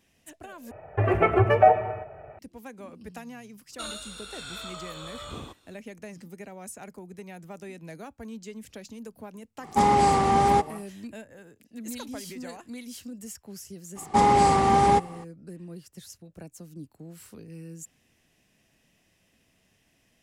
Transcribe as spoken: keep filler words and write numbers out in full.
Sprawy typowego pytania i chciałam wrócić do derbów niedzielnych. Lechia Gdańsk wygrała z Arką Gdynia dwa do jednego, a pani dzień wcześniej dokładnie tak... E, e, skąd pani wiedziała? Mieliśmy dyskusję w zespole e, moich też współpracowników. E,